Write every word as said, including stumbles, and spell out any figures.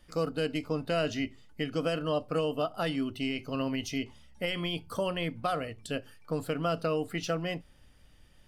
Record di contagi, il governo approva aiuti economici. Amy Coney Barrett, confermata ufficialmente